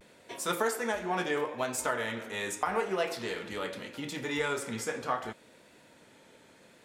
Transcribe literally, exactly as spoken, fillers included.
So the first thing that you want to do when starting is find what you like to do. Do you like to make YouTube videos? Can you sit and talk to